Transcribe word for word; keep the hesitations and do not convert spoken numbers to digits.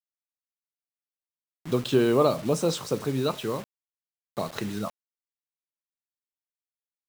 Donc euh, voilà, moi ça je trouve ça très bizarre, tu vois. Enfin, très bizarre.